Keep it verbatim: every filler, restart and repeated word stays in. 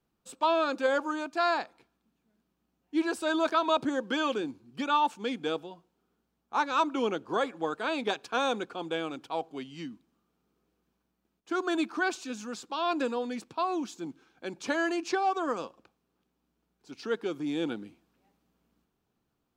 respond to every attack. You just say, look, I'm up here building. Get off me, devil. I, I'm doing a great work. I ain't got time to come down and talk with you. Too many Christians responding on these posts and, and tearing each other up. It's a trick of the enemy.